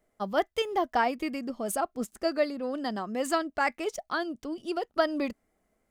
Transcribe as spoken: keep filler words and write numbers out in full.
ಅವತ್ತಿಂದ ಕಾಯ್ತಿದ್ದಿದ್ ಹೊಸ ಪುಸ್ತಕಗಳಿರೋ ನನ್ ಅಮೆಜಾ಼ನ್ ಪ್ಯಾಕೇಜ್ ಅಂತೂ ಇವತ್ ಬಂದ್ಬಿಡ್ತು.